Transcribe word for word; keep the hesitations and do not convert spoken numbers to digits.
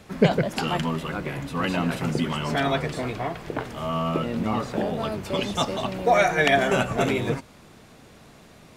No, that's uh, motorcycle okay. game. So right now I'm just trying to beat my own. Kind of like a Tony Hawk. Uh, not at all like a Tony Hawk. Well, I mean, I mean